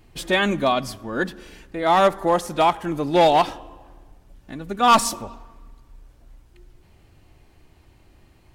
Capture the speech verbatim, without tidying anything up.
understand God's word, they are, of course, the doctrine of the law and of the gospel.